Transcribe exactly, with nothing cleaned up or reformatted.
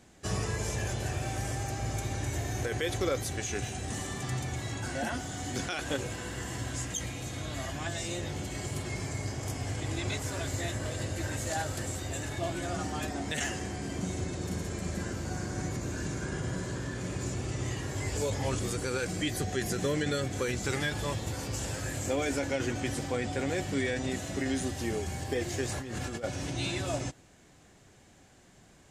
Ты опять куда-то спешишь? Да? Да. Ну, нормально едем. Лимит сорок пять, один пятьдесят. Это вполне нормально. Вот можно заказать пиццу Pizza Domino по интернету. Давай закажем пиццу по интернету, и они привезут ее пять-шесть минут туда.